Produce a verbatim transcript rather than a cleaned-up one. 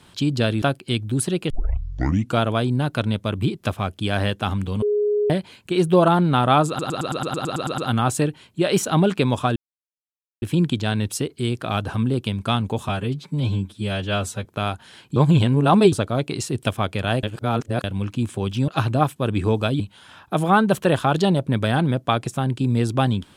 चीज जारी तक एक दूसरे के बड़ी कार्रवाई न करने पर भी इत्तफाक किया है। ताहम दोनों है कि इस दौरान नाराज अनासिर या इस अमल के मुखालिफिन की जानिब से एक आध हमले के इम्कान को खारिज नहीं किया जा सकता। यूँ ही हिंदुलामा सका कि इस इत्तफाक राय का मुल्की फ़ौजियों अहदाफ पर भी होगा। अफ़गान दफ्तर ख़ारजा ने अपने बयान में पाकिस्तान की मेज़बानी